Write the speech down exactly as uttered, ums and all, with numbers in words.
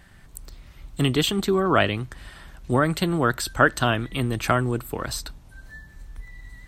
In addition to her writing, Warrington works part-time in the Charnwood Forest.